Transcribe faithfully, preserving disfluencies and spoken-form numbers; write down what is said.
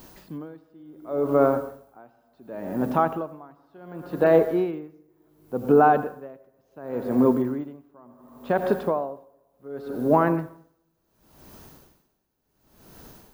mercy over us today. And the title of my sermon today is The Blood That Saves. And we'll be reading from chapter twelve, verse one